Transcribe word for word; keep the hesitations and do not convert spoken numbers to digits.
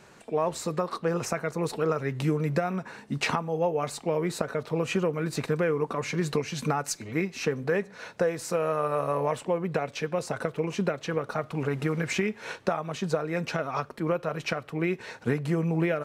კლავს და ყველა საქართველოს ყველა რეგიონიდან ჩამოვა ვარსკვლავი საქართველოში, რომელიც იქნება ევროკავშირის დროშის ნაწილი შემდეგ და ეს ვარსკვლავები დარჩება საქართველოში, დარჩება ქართულ რეგიონებში და ამაში ძალიან აქტიურად არის ჩართული რეგიონული